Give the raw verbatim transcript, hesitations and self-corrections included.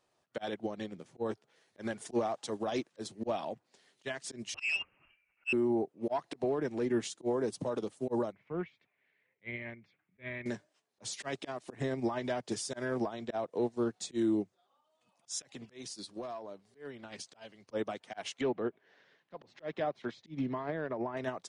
batted one in in the fourth, and then flew out to right as well. Jackson, who walked aboard and later scored as part of the four-run first, and then a strikeout for him, lined out to center, lined out over to second base as well. A very nice diving play by Cash Gilbert. A couple strikeouts for Stevie Meyer and a line out to